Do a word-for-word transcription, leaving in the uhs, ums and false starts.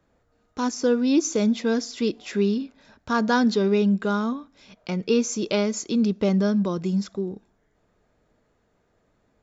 Pasir Ris Central Street three Padang Jeringau and A C S Independent Boarding School